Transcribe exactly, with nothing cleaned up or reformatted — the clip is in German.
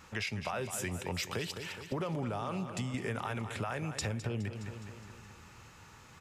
Wald singt und spricht, oder Mulan, die in einem kleinen Tempel mit